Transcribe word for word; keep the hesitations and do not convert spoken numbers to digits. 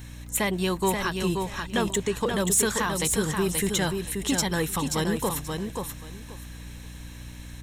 San Diego, Hoa Kỳ, đồng chủ tịch hội đồng sơ khảo giải thưởng VinFuture khi trả lời phỏng vấn của